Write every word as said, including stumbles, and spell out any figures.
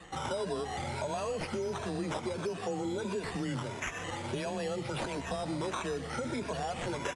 Further, allowing schools to reschedule for religious reasons. The only unforeseen problem this year could be perhaps an